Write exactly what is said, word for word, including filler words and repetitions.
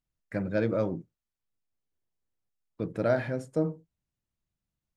كان غريب قوي. كنت رايح يا اسطى،